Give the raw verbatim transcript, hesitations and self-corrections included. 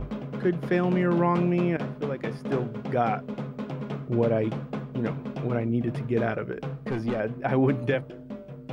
could fail me or wrong me, I feel like I still got what I, you know, what I needed to get out of it. Because yeah, I would definitely